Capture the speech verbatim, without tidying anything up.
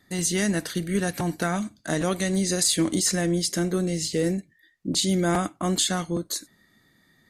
Indonésienne attribue l'attentat à l'organisation islamiste indonésienne Jemaah Ansharut.